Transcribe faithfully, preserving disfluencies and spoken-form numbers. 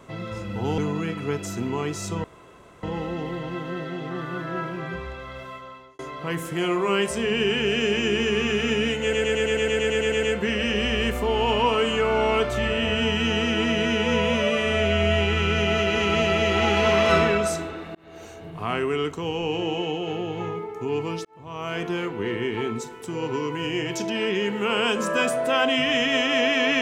All the regrets in my soul, I feel rising before your tears. I will go, pushed by the winds to meet demands destiny.